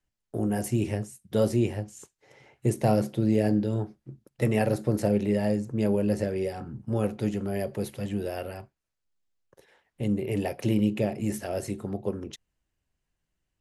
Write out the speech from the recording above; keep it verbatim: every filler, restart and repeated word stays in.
unas hijas, dos hijas, estaba estudiando, tenía responsabilidades, mi abuela se había muerto, yo me había puesto a ayudar a- en, en la clínica y estaba así como con mucha